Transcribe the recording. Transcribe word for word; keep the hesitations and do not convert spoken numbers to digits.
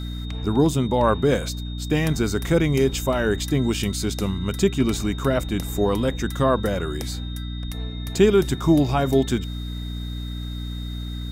The Rosenbauer Best stands as a cutting-edge fire extinguishing system meticulously crafted for electric car batteries. Tailored to cool high-voltage